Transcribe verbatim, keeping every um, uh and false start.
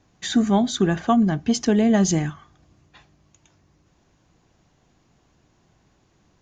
souvent sous la forme d'un pistolet laser.